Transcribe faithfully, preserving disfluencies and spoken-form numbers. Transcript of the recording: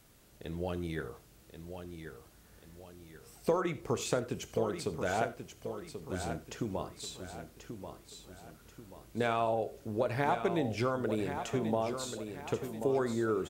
in one year. In one year. In one year. Thirty percentage points of that was in two months. Was in two months. Now, what happened in Germany in two months took four years